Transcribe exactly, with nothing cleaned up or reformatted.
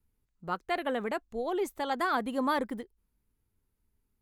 பக்தர்கள விட போலீஸ் தொல்ல தான் அதிகமா இருக்குது.